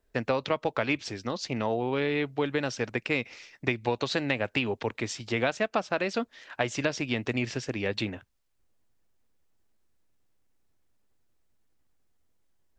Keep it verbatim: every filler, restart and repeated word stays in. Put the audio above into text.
Tenta otro apocalipsis, ¿no? Si no eh, vuelven a ser de que de votos en negativo, porque si llegase a pasar eso, ahí sí la siguiente en irse sería Gina.